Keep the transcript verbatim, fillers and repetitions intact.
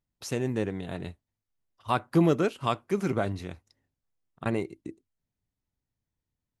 Senin derim yani. Hakkı mıdır? Hakkıdır bence. Hani